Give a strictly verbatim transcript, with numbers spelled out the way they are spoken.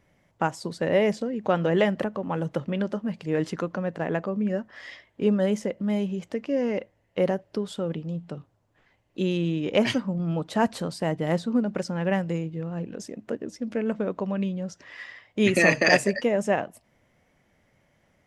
Pa, sucede eso y cuando él entra, como a los dos minutos, me escribe el chico que me trae la comida y me dice, me dijiste que era tu sobrinito. Y eso es un muchacho, o sea, ya eso es una persona grande. Y yo, ay, lo siento, yo siempre los veo como niños. Y son casi que, o sea,